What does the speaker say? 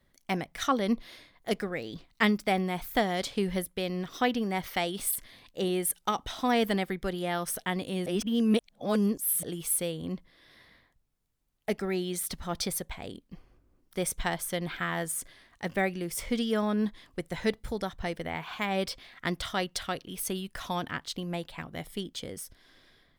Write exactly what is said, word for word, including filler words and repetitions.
Emmett Cullen, agree. And then their third, who has been hiding their face, is up higher than everybody else and is honestly seen, agrees to participate. This person has a very loose hoodie on with the hood pulled up over their head and tied tightly so you can't actually make out their features.